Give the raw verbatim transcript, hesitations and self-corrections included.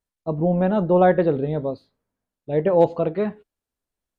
अब रूम में ना दो लाइटें जल रही हैं, बस लाइटें ऑफ करके